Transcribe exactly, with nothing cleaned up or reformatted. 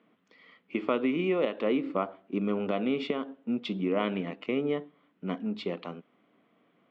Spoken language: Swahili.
Hifadhi hiyo ya taifa imeunganisha nchi jirani ya Kenya na nchi ya Tanzania.